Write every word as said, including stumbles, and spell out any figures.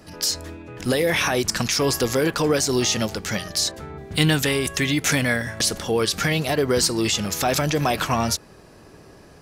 Layer height controls the vertical resolution of the print. Innovate three D Printer supports printing at a resolution of five hundred microns